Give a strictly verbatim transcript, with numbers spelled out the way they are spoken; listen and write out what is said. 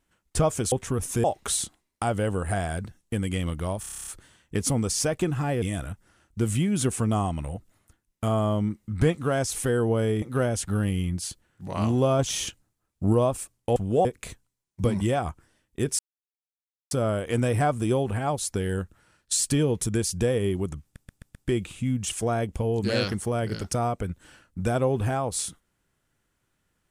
toughest ultra thick box I've ever had in the game of golf. It's on the second highest in Indiana. The views are phenomenal. Um, bent grass fairway, bent grass greens, wow. lush, rough, walk. But mm. yeah, it's uh, and they have the old house there still to this day with the big, huge flagpole, American yeah, flag yeah. at the top, and that old house.